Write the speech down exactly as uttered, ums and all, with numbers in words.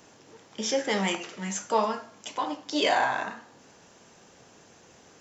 it's just that my my score cannot make it ah